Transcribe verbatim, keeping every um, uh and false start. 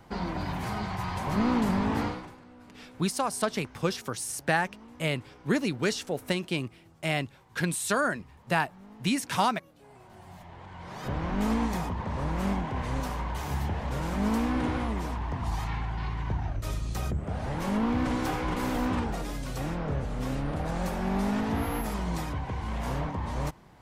We saw such a push for spec and really wishful thinking and concern that these comics